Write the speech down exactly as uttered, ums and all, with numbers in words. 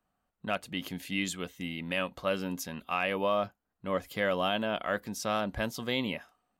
Not to be confused with the Mount Pleasants in Iowa, North Carolina, Arkansas, and Pennsylvania.